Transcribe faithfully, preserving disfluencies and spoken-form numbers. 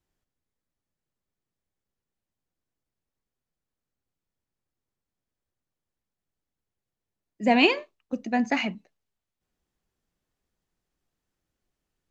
زمان كنت بنسحب.